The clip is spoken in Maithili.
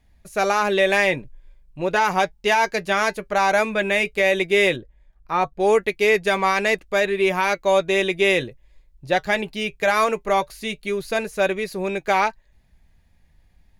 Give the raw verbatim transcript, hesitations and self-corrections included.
सलाह लेलनि, मुदा हत्याक जाँच प्रारम्भ नहि कयल गेल आ पोर्टकेँ जमानति पर रिहा कऽ देल गेल, जखन कि क्राउन प्रॉसिक्यूशन सर्विस हुनका